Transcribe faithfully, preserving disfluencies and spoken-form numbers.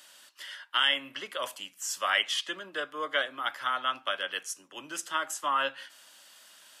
Ein Blick auf die Zweitstimmen der Bürger im Agrarland bei der letzten Bundestagswahl.